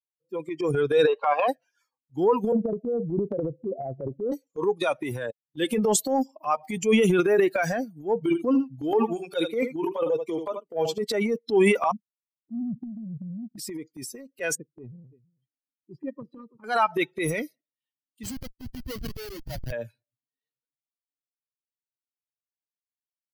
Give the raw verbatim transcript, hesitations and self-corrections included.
क्योंकि जो हृदय रेखा है गोल घूम करके गुरु पर्वत पे आकर के रुक जाती है। लेकिन दोस्तों आपकी जो ये हृदय रेखा है वो बिल्कुल गोल घूम करके गुरु पर्वत के ऊपर पहुंचनी चाहिए, तो ही आप किसी व्यक्ति से कह सकते हैं। इसके पश्चात अगर आप देखते हैं किसी व्यक्ति की हृदय रेखा है